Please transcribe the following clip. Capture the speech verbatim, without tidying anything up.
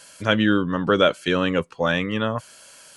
Have you remember that feeling of playing, you know?